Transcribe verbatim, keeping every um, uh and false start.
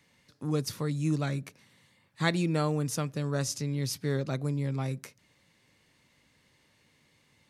What's for you, like, how do you know when something rests in your spirit? Like when you're like,